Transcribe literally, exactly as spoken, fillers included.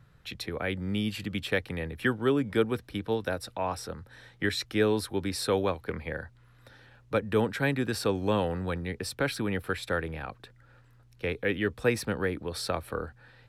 you to. I need you to be checking in. If you're really good with people, that's awesome. Your skills will be so welcome here. But don't try and do this alone, when you're, especially when you're first starting out. Okay, your placement rate will suffer.